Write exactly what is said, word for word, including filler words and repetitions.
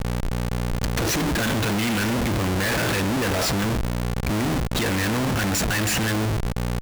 Verfügt ein Unternehmen über mehrere Niederlassungen, genügt die Ernennung eines einzelnen